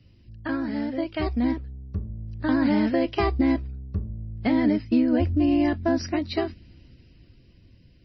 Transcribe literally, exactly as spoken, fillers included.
I'll have a catnap. I'll have a catnap. And if you wake me up, I'll scratch your